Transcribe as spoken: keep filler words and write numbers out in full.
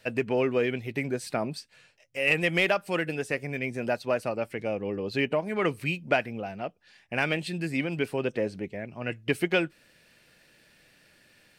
they bowled were even hitting the stumps. And they made up for it in the second innings, and that's why South Africa rolled over. So you're talking about a weak batting lineup. And I mentioned this even before the test began. On a difficult